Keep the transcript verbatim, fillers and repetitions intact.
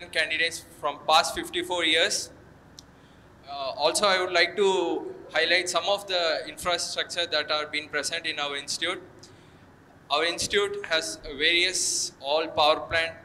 candidates from past fifty-four years. Uh, also, I would like to highlight some of the infrastructure that are being present in our institute. Our institute has various all power plant